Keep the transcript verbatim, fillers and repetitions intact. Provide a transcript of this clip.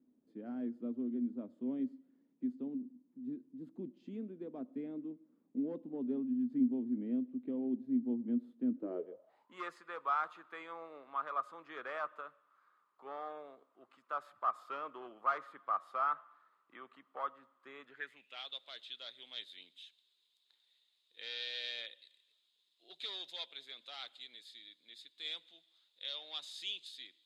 sociais, das organizações que estão discutindo e debatendo um outro modelo de desenvolvimento, que é o desenvolvimento sustentável. E esse debate tem um, uma relação direta com o que está se passando, ou vai se passar, e o que pode ter de resultado a partir da Rio mais vinte. É, o que eu vou apresentar aqui nesse, nesse tempo é uma síntese